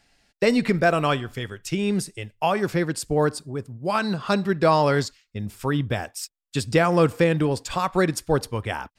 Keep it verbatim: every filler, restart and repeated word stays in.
Then you can bet on all your favorite teams in all your favorite sports with one hundred dollars in free bets. Just download FanDuel's top-rated sportsbook app.